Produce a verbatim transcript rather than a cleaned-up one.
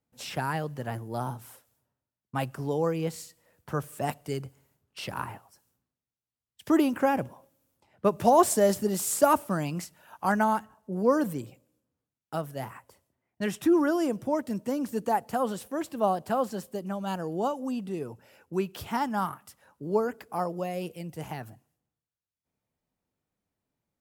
child that I love, my glorious, perfected child. It's pretty incredible. But Paul says that his sufferings are not worthy of that. There's two really important things that that tells us. First of all, it tells us that no matter what we do, we cannot work our way into heaven.